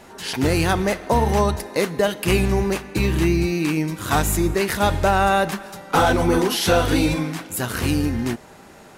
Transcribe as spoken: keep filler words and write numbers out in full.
שני המאורות את דרכנו מאירים, חסידי חב"ד אנו מאושרים, זכינו